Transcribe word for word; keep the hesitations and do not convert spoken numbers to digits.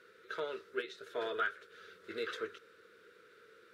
Can't reach the far left. You need to